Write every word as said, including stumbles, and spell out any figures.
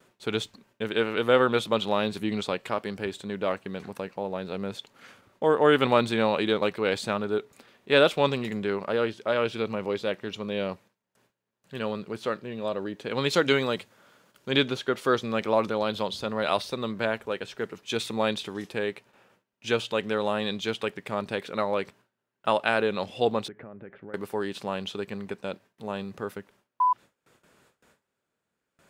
So just, if, if, if I ever missed a bunch of lines, if you can just like copy and paste a new document with like all the lines I missed. Or or even ones, you know, you didn't like the way I sounded it. Yeah, that's one thing you can do. I always I always do that with my voice actors when they, uh, you know, when we start doing a lot of retake. When they start doing like, they did the script first and like a lot of their lines don't sound right, I'll send them back like a script of just some lines to retake. Just like their line and just like the context, and I'll like, I'll add in a whole bunch of context right before each line so they can get that line perfect.